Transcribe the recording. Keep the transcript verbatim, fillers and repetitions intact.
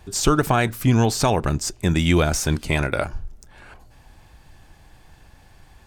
certified funeral celebrants in the U S and Canada.